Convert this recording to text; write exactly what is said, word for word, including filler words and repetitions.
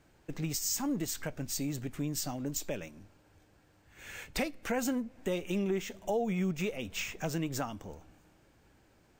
at least some discrepancies between sound and spelling. Take present-day English O U G H as an example.